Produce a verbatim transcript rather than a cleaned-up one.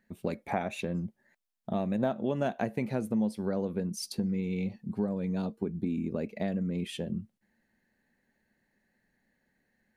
like passion. Um, and that one that I think has the most relevance to me growing up would be like animation.